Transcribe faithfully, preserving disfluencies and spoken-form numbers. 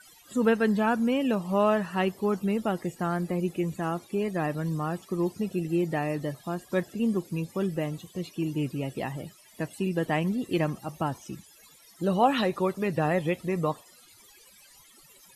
सूबे पंजाब में Lahore high court में पाकिस्तान तहरीक इंसाफ के रायबंद मार्च को रोकने के लिए दायर दरख्वास्त पर तीन रुकनी फुल बेंच तश्कील दे दिया गया है। तफसील बताएंगी इरम अब्बासी। लाहौर हाई कोर्ट में दायर रिट में